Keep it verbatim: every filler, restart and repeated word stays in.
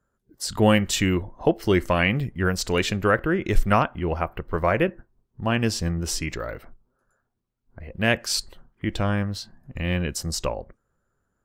It's going to hopefully find your installation directory. If not, you will have to provide it. Mine is in the C drive. I hit next a few times and it's installed.